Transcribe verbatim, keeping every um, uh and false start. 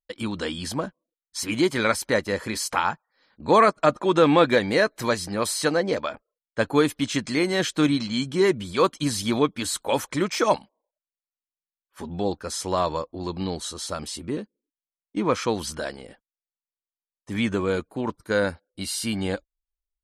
иудаизма, свидетель распятия Христа, город, откуда Магомед вознесся на небо. Такое впечатление, что религия бьет из его песков ключом. Футболка Слава улыбнулся сам себе и вошел в здание. Твидовая куртка и синяя